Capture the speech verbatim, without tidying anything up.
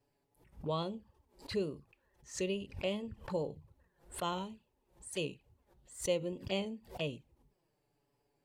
One, two, three, and four, five, six, seven, and eight.